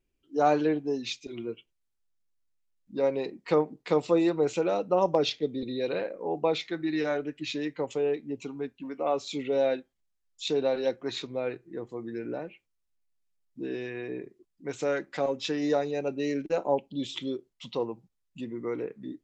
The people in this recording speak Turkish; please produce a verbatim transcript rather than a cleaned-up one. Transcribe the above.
yerleri değiştirilir. Yani kafayı mesela daha başka bir yere, o başka bir yerdeki şeyi kafaya getirmek gibi daha sürreal şeyler, yaklaşımlar yapabilirler. Ee, mesela kalçayı yan yana değil de altlı üstlü tutalım gibi böyle bir